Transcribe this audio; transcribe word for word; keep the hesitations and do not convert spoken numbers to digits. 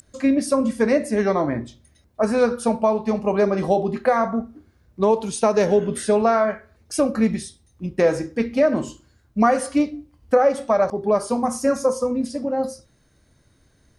Os crimes são diferentes regionalmente. Às vezes São Paulo tem um problema de roubo de cabo, no outro estado é roubo de celular, que são crimes, em tese, pequenos, mas que traz para a população uma sensação de insegurança.